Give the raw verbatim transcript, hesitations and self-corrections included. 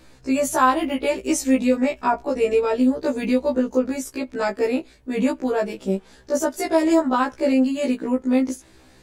तो ये सारे डिटेल इस वीडियो में आपको देने वाली हूँ, तो वीडियो को बिल्कुल भी स्किप ना करें, वीडियो पूरा देखें। तो सबसे पहले हम बात करेंगे ये रिक्रूटमेंट